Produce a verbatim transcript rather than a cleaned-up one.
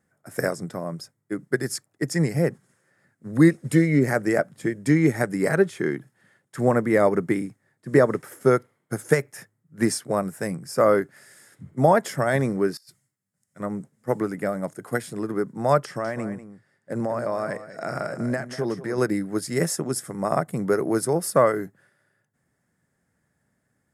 a thousand times. It, but it's it's in your head. We, do you have the aptitude? Do you have the attitude to want to be able to be to be able to perfect, perfect this one thing? So my training was, and I'm probably going off the question a little bit. My training, training and my uh, uh, natural, natural ability was, yes, it was for marking, but it was also